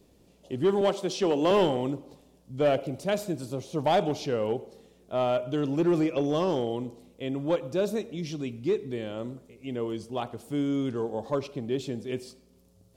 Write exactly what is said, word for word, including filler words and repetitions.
If you ever watch the show Alone, the contestants, it's a survival show. Uh, they're literally alone, and what doesn't usually get them, you know, is lack of food or, or harsh conditions. It's